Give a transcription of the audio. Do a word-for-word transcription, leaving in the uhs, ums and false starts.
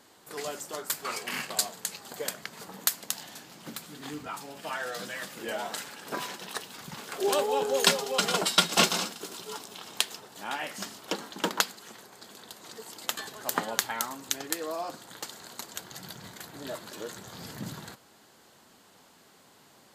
The lead starts to float on the top. Okay. We can move that whole fire over there for the yeah. water. Whoa, whoa, whoa, whoa, whoa, whoa. Nice. A couple of pounds, maybe, Ross? Yeah,